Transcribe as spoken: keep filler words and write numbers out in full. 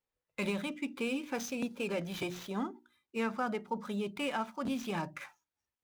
Elle est réputée faciliter la digestion et avoir des propriétés aphrodisiaques.